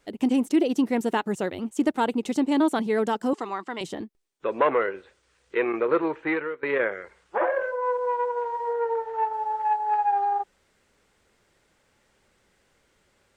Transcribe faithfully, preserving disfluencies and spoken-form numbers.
It contains two to eighteen grams of fat per serving. See the product nutrition panels on hero dot co for more information. The Mummers in the Little Theater of the Air.